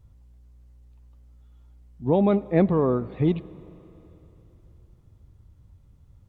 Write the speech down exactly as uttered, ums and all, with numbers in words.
Roman Emperor Hadrian